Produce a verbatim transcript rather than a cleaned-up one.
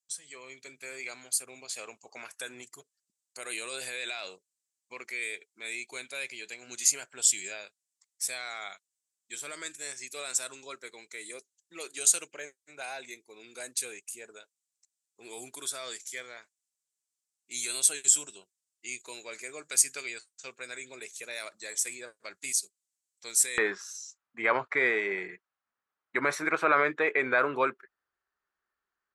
Entonces yo intenté, digamos, ser un boxeador un poco más técnico, pero yo lo dejé de lado porque me di cuenta de que yo tengo muchísima explosividad. O sea, yo solamente necesito lanzar un golpe con que yo, lo, yo sorprenda a alguien con un gancho de izquierda un- o un cruzado de izquierda y yo no soy zurdo. Y con cualquier golpecito que yo sorprenda a alguien con la izquierda ya, ya enseguida para el piso. Entonces, digamos que yo me centro solamente en dar un golpe.